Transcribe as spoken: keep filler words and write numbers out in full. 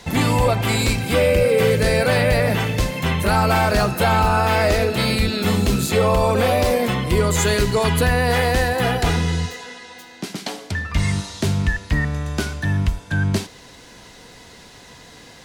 Più a chi chiedere tra la realtà e l'illusione, io scelgo te.